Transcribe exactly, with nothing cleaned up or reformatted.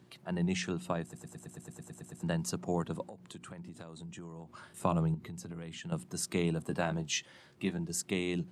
an initial five and then support of up to twenty thousand euro following consideration of the scale of the damage. Given the scale